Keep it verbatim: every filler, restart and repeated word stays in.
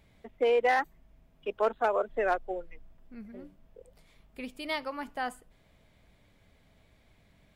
tercera, que por favor se vacunen. Uh-huh. Cristina, ¿cómo estás?